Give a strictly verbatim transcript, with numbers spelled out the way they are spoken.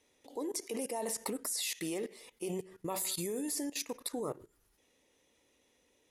und illegales Glücksspiel in mafiösen Strukturen.